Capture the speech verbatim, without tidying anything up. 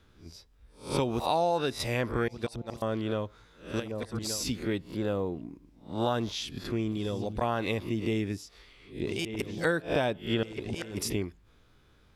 So with all the tampering going on, you know, like you know, some secret, you know, lunch between, you know, LeBron, Anthony Davis, it, it irked that, you know, team.